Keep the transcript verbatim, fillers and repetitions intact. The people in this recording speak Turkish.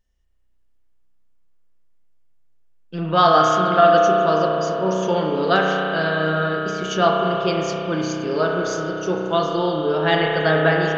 Valla sınırlarda çok fazla pasaport sormuyorlar. Ee, İsviçre halkının kendisi polis diyorlar. Hırsızlık çok fazla olmuyor. Her ne kadar ben ilk